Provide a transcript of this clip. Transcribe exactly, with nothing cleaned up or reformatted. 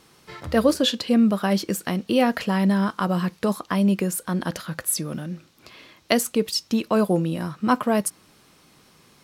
Der russische Themenbereich ist ein eher kleiner, aber hat doch einiges an Attraktionen. Es gibt die Euromir, Mack Rides